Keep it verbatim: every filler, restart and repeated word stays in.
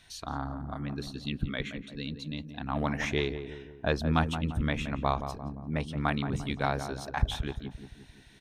Um, I mean, this is information to the internet, and I want to share as much information about making money with you guys as absolutely